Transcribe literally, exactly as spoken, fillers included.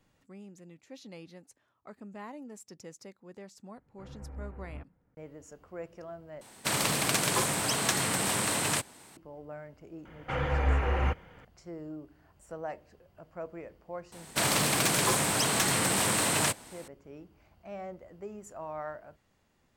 Reams and Nutrition Agents are combating this statistic with their Smart Portions program. It is a curriculum that people learn to eat nutritiously, to select appropriate portions of activity, and these are